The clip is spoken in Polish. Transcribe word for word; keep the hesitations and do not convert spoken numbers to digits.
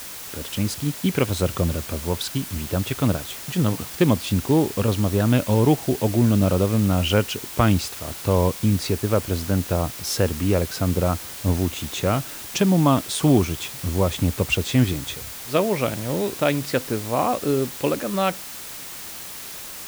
Perczyński i profesor Konrad Pawłowski. Witam Cię, Konradzie. Dzień dobry. W tym odcinku rozmawiamy o ruchu ogólnonarodowym na rzecz państwa. To inicjatywa prezydenta Serbii Aleksandra Vučića. Czemu ma służyć właśnie to przedsięwzięcie? W założeniu ta inicjatywa y, polega na